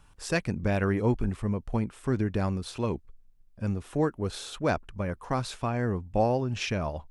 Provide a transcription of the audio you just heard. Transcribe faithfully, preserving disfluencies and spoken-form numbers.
Second battery opened from a point further down the slope, and the fort was swept by a crossfire of ball and shell.